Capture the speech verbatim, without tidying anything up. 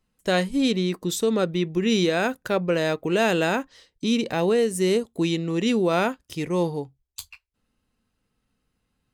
tahiri kusoma Biblia kabla ya kulala ili aweze kuinuliwa kiroho.